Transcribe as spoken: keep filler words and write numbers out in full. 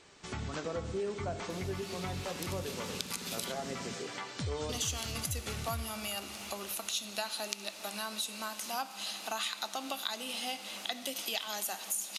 মনে করো কেউ তুমি যদি কোনো একটা বিপদে পড়ো গ্রামের থেকে তো عشان نكتب البوليوميل أو الفكشن داخل برنامج الماتلاب راح أطبق عليها عدة إعازات.